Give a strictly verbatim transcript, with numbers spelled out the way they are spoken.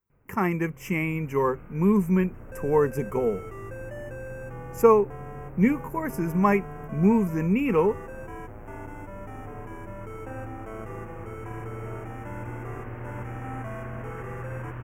kind of change or movement towards a goal. So, new courses might move the needle